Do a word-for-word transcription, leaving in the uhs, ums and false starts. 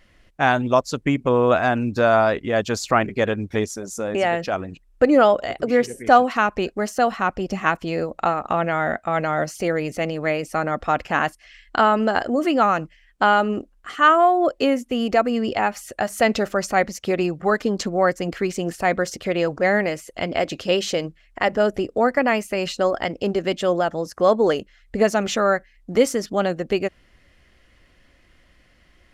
and lots of people, and uh, yeah, just trying to get it in places uh, is yeah. a bit challenging. But you know, we're so happy. We're so happy to have you uh, on our on our series, anyways, on our podcast. Um, moving on, um, how is the W E F's uh, Center for Cybersecurity working towards increasing cybersecurity awareness and education at both the organizational and individual levels globally? Because I'm sure this is one of the biggest